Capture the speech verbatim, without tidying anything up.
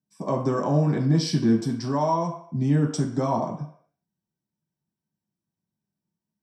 of their own initiative to draw near to God.